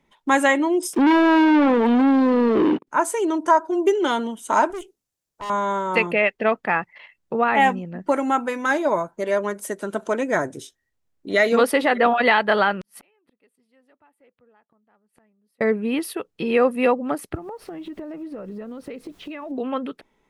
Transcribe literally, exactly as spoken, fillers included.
Mas aí não, não, não- assim, não tá combinando, sabe? Você Ah, quer trocar. Uai, é menina. por uma bem maior, queria uma de setenta polegadas. E aí eu, Você já deu uma olhada lá no centro? Que esses dias eu passei por lá quando estava saindo do serviço e eu vi algumas promoções de televisores. Eu não sei se tinha alguma do.